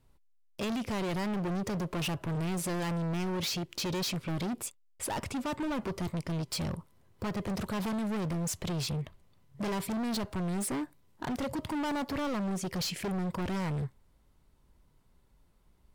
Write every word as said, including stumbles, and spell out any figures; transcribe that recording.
Eli, care era nebunită după japoneză, animeuri și cireși înfloriți, s-a activat mult mai puternic în liceu, poate pentru că avea nevoie de un sprijin. De la filme în japoneză, am trecut cumva natural la muzică și filme în coreeană.